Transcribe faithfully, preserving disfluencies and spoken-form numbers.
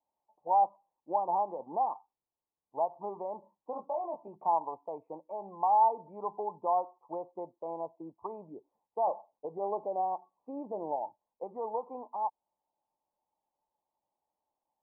plus one hundred. Now, let's move in to the fantasy conversation in my beautiful, dark, twisted fantasy preview. So, if you're looking at season long, if you're looking at